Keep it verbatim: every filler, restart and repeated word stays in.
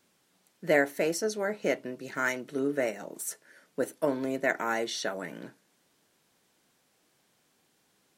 Their faces were hidden behind blue veils, with only their eyes showing.